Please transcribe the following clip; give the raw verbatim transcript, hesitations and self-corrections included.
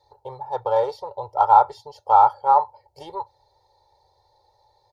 im hebräischen und arabischen Sprachraum blieben